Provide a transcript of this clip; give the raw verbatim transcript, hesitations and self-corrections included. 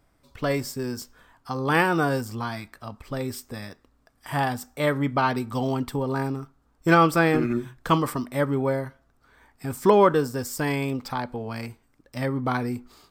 places, Atlanta is like a place that has everybody going to Atlanta. You know what I'm saying? Mm-hmm. Coming from everywhere. And Florida is the same type of way. Everybody